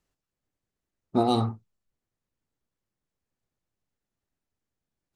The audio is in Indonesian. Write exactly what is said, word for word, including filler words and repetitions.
Heeh.